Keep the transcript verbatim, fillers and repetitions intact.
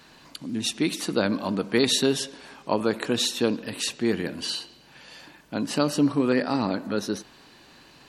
We speak to them on the basis of their Christian experience and tells them who they are. Verses